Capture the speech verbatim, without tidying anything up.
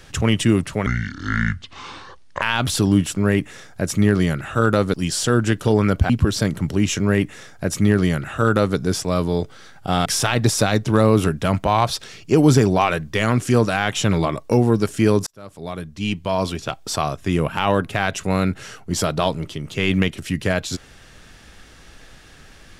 twenty-two of twenty-eight. Absolute rate, that's nearly unheard of, at least surgical in the past. eighty percent completion rate, that's nearly unheard of at this level. Uh, side-to-side throws or dump-offs, it was a lot of downfield action, a lot of over-the-field stuff, a lot of deep balls. We saw, saw Theo Howard catch one. We saw Dalton Kincaid make a few catches.